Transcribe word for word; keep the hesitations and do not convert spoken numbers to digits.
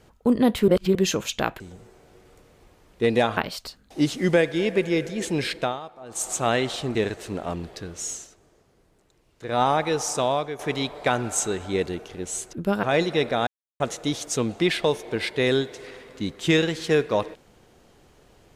und natürlich den Bischofsstab. Denn der reicht. Ich übergebe dir diesen Stab als Zeichen der Hirtenamtes. Trage Sorge für die ganze Herde Christi. Der Heilige Geist hat dich zum Bischof bestellt, die Kirche Gottes.